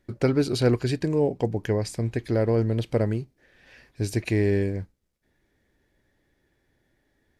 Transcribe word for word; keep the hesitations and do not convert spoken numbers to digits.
Tal vez, o sea, lo que sí tengo como que bastante claro, al menos para mí, es de que